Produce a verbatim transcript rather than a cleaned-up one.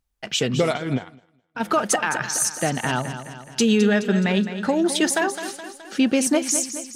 You've got to own that. I've got to ask then, Elle, do you ever make calls yourself for your business?